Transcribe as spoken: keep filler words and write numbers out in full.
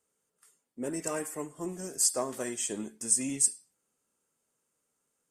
Many died from hunger, starvation, disease.